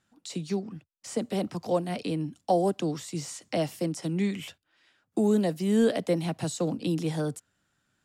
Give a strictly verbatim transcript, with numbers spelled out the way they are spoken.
til jul, simpelthen på grund af en overdosis af fentanyl, uden at vide, at den her person egentlig havde